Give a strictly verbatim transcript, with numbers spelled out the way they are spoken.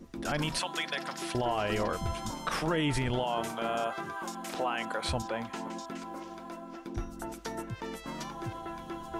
I need something that can fly, or crazy long uh, plank or something.